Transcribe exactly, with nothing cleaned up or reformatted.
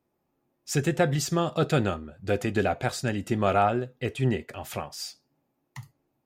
Cet établissement autonome, doté de la personnalité morale, est unique en France.